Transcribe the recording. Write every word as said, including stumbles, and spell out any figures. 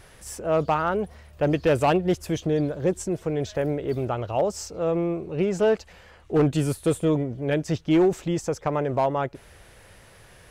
Bahn, damit der Sand nicht zwischen den Ritzen von den Stämmen eben dann raus ähm, rieselt. Und dieses, das nennt sich Geoflies, das kann man im Baumarkt